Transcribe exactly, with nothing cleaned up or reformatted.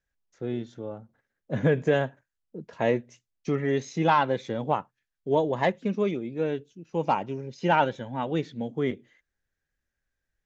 所以说，这还就是希腊的神话。我我还听说有一个说法，就是希腊的神话为什么会